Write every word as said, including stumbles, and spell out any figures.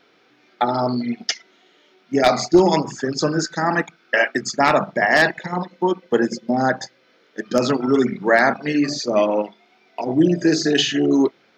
Um, yeah, I'm still on the fence on this comic. It's not a bad comic book, but it's not, it doesn't really grab me, so I'll read this issue.